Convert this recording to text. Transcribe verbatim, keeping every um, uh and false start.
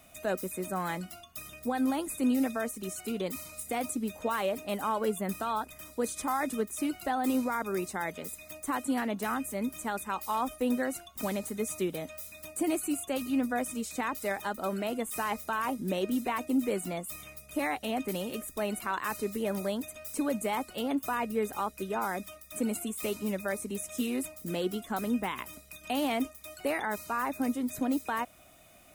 focuses on. One Langston University student, said to be quiet and always in thought, was charged with two felony robbery charges. Tatiana Johnson tells how all fingers pointed to the student. Tennessee State University's chapter of Omega Psi-Phi may be back in business. Kara Anthony explains how after being linked to a death and five years off the yard, Tennessee State University's Qs may be coming back. And there are five hundred twenty-five